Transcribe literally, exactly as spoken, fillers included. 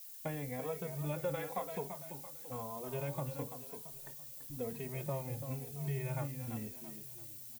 ไปอย่างงั้นเราจะเราจะได้ความสุขอ๋อเราจะได้ความสุขโดยที่ไม่ต้องดีนะครับดี